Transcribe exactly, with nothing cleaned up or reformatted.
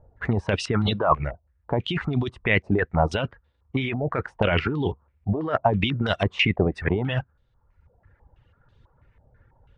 Не совсем недавно, каких-нибудь пять лет назад, и ему, как старожилу, было обидно отсчитывать время,